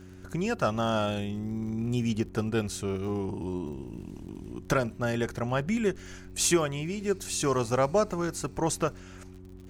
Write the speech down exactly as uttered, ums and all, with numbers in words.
Нет, она не видит тенденцию, тренд на электромобили. Все они видят, все разрабатывается. Просто